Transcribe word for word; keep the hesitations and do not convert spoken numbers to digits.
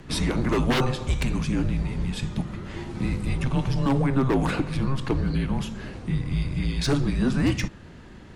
sean graduales y que no sean en, en ese tope. Eh, eh, yo creo que es una buena labor que hicieron los camioneros y eh, eh, esas medidas de hecho.